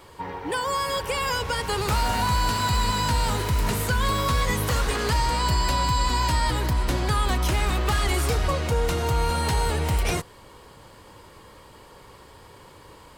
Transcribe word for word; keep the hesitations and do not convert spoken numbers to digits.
No, I don't care about the more. Someone is to be loved, and all I care about is you.